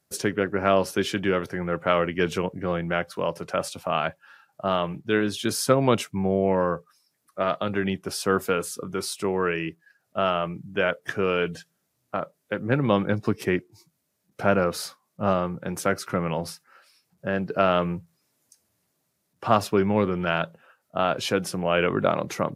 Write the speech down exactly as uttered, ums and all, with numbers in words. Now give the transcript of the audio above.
take back the House. They should do everything in their power to get Ghislaine Maxwell to testify. Um, there is just so much more uh, underneath the surface of this story um, that could, uh, at minimum, implicate pedos um, and sex criminals, and um, possibly more than that, uh, shed some light over Donald Trump.